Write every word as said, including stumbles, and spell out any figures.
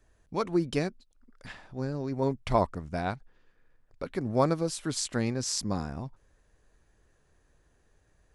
What we get, well, we won't talk of that. But can one of us restrain a smile?